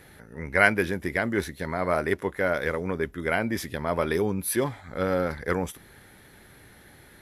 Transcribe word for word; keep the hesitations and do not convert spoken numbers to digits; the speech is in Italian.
un grande agente di cambio si chiamava, all'epoca era uno dei più grandi, si chiamava Leonzio, eh, era uno